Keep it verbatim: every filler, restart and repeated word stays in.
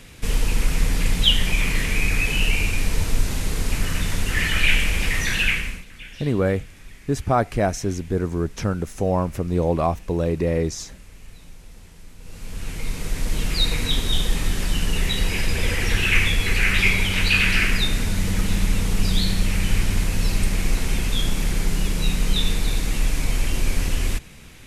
Anyway, this podcast is a bit of a return to form from the old off-belay days.